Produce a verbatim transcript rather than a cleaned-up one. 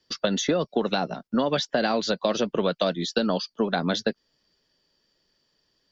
La suspensió acordada no abastarà els acords aprovatoris de nous programes d'actuació.